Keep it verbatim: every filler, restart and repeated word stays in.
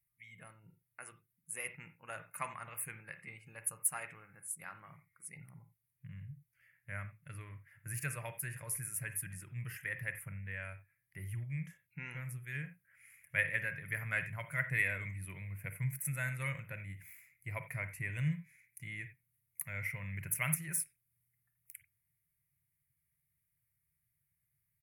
wie dann, also selten oder kaum andere Filme, den ich in letzter Zeit oder in den letzten Jahren mal gesehen habe. Mhm. Ja, also was ich da so hauptsächlich rauslese, ist halt so diese Unbeschwertheit von der, der Jugend, hm. wenn man so will. Weil er, wir haben halt den Hauptcharakter, der irgendwie so ungefähr fünfzehn sein soll, und dann die, die Hauptcharakterin, die äh, schon Mitte zwanzig ist.